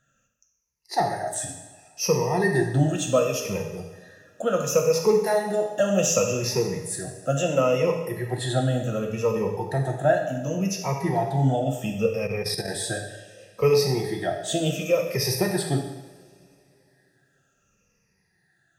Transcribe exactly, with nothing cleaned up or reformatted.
Ciao ragazzi, sono Ale del Dunwich Buyers Club. Quello che state ascoltando è un messaggio di servizio. Da gennaio, e più precisamente dall'episodio ottantatré, il Dunwich ha attivato un nuovo feed R S S. Cosa significa? Significa che se state ascoltando